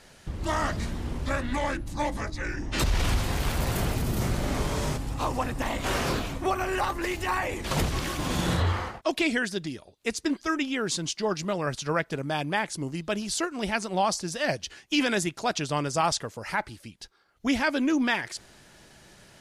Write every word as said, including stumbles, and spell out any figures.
Back to my property! Oh, what a day! What a lovely day! Okay, here's the deal. It's been thirty years since George Miller has directed a Mad Max movie, but he certainly hasn't lost his edge, even as he clutches on his Oscar for Happy Feet. We have a new Max.